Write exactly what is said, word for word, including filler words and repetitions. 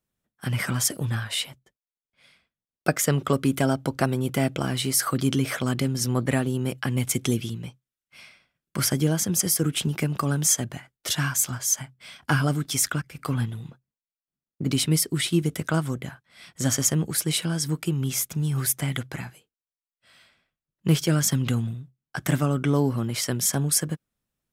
a nechala se unášet. Pak jsem klopítala po kamenité pláži s chodidly chladem zmodralými a necitlivými. Posadila jsem se s ručníkem kolem sebe, třásla se a hlavu tiskla ke kolenům. Když mi z uší vytekla voda, zase jsem uslyšela zvuky místní husté dopravy. Nechtěla jsem domů a trvalo dlouho, než jsem samu sebe